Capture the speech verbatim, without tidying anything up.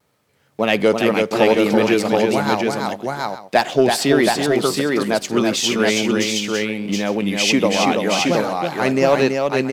When I go through and I pull the images, I'm like, wow, that whole series, that whole series, and that's really strange. You know, when you shoot a lot, you shoot a lot. I nailed it.